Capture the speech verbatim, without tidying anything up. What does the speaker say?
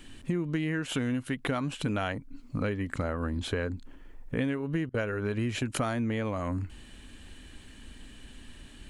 "He will be here soon if he comes tonight," Lady Clavering said, "and it will be better that he should find me alone."